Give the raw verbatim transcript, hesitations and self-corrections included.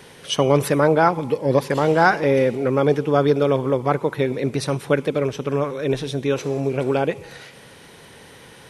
Son once mangas o doce mangas. Eh, normalmente tú vas viendo los, los barcos que empiezan fuerte, pero nosotros no, en ese sentido somos muy regulares.